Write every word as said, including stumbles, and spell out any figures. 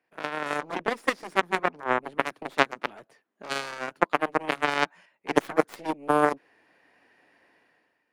آآ والبلاي ستيشن صار فيه برضه مجموعة موسيقى طلعت، آآ أتوقع من ضمنها الفلوت ثيم مود.